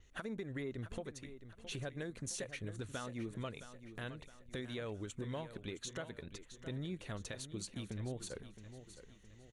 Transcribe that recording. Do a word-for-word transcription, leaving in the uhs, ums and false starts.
Having been reared in poverty, she had no conception of the value of money, and, though the Earl was remarkably extravagant, the new Countess was even more so.